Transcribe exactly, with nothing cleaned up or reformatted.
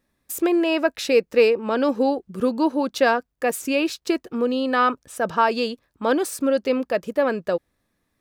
तस्मिन्नेव क्षेत्रे मनुः भृगुः च कस्यैश्चित् मुनीनां सभायै मनुस्मृतिं कथितवन्तौ।